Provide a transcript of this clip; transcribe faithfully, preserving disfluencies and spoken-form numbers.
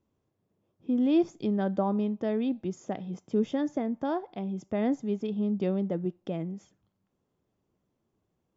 he lives in a dormitory beside his tuition centre and his parents visit him during the weekends